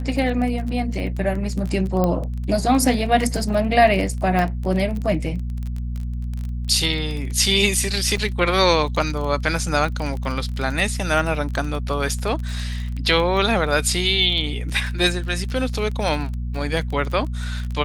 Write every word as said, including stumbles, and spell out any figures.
proteger el medio ambiente, pero al mismo tiempo nos vamos a llevar estos manglares para poner un puente. Sí, sí, sí, sí recuerdo cuando apenas andaban como con los planes y andaban arrancando todo esto. Yo la verdad sí, desde el principio no estuve como muy de acuerdo,